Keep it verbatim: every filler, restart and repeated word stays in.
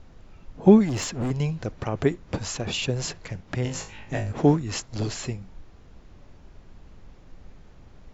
Who is winning the public perceptions campaigns and who is losing?